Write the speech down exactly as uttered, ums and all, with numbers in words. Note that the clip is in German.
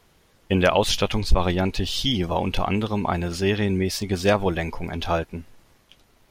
In der Ausstattungsvariante Chi war unter anderem eine serienmäßige Servolenkung enthalten.